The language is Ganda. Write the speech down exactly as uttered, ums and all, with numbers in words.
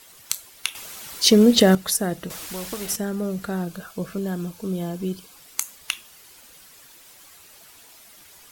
Kimu kya kusatu bw'okubisaamu nkaaga ofuna amakumi abiri.